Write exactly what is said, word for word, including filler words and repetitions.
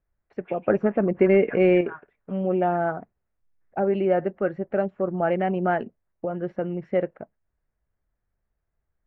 Se puede aparecer, también tiene eh, como la habilidad de poderse transformar en animal cuando están muy cerca.